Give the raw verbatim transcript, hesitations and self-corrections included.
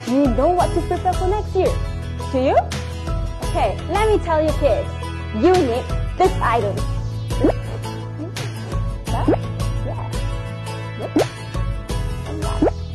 You know what to prepare for next year, do you? Okay, let me tell you kids, you need this item.